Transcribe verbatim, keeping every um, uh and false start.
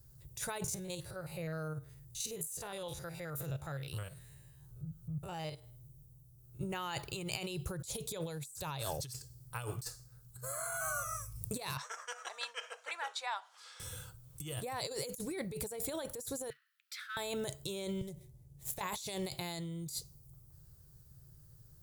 tried to make her hair, she had styled her hair for the party, right. but not in any particular style. Just out. Yeah. I mean, pretty much, yeah. Yeah. Yeah, it, it's weird because I feel like this was a time in fashion and